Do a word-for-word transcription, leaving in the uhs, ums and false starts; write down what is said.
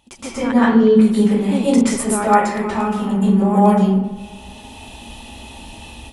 He did not need even a hint to start her talking in the morning.